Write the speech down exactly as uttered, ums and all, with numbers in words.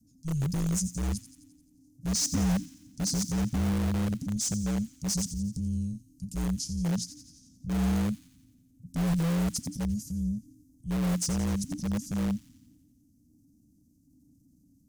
This is the, this is the, this is the bad incident, this is going to be the game changed. Now, their hearts become a thing, your outsides become a thing.